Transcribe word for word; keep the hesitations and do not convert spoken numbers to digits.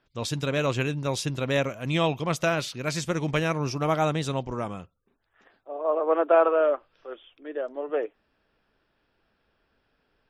del Centre Verd, el gerent del Centre Verd. Aniol, com estàs? Gràcies per acompanyar-nos una vegada més en el programa. Hola, bona tarda. Doncs pues mira, molt bé.